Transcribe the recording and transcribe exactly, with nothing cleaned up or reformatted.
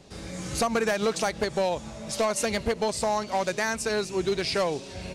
somebody that looks like Pitbull starts singing Pitbull song, all the dancers will do the show.